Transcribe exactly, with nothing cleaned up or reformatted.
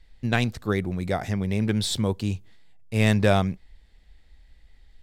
ninth grade when we got him. We named him Smokey. And um,